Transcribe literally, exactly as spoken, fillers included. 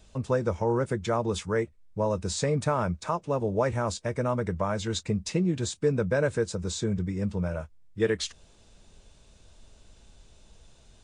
downplay the horrific jobless rate, while at the same time top-level White House economic advisors continue to spin the benefits of the soon-to-be implemented, yet extreme